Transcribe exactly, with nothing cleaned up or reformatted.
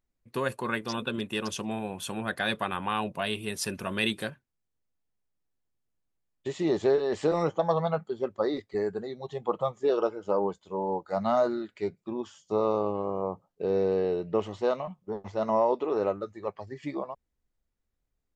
Todo es correcto, no te mintieron. Somos, somos acá de Panamá, un país en Centroamérica. Sí, sí, sé, sé dónde está más o menos pues, el país, que tenéis mucha importancia gracias a vuestro canal que cruza eh, dos océanos, de un océano a otro, del Atlántico al Pacífico, ¿no?